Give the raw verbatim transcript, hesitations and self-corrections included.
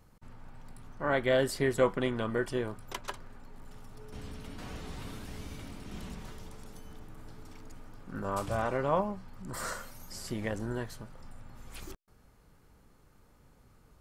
Alright guys, here's opening number two. Not bad at all. See you guys in the next one.